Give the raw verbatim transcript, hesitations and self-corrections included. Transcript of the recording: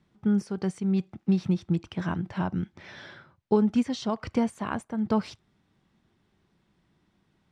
sodass sie mit, mich nicht mitgerammt haben. Und dieser Schock, der saß dann doch